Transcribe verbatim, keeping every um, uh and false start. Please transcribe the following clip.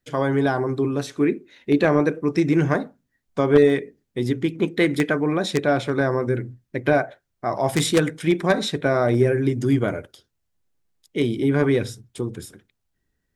সবাই মিলে আনন্দ উল্লাস করি। এটা আমাদের প্রতিদিন হয়। তবে এই যে পিকনিক টাইপ যেটা বললা, সেটা আসলে আমাদের একটা অফিসিয়াল ট্রিপ হয়, সেটা ইয়ারলি দুইবার আর কি। এই এইভাবেই আছে, চলতেছে।